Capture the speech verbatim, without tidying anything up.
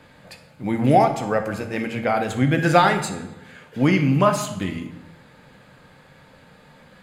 and we want to represent the image of God as we've been designed to, we must be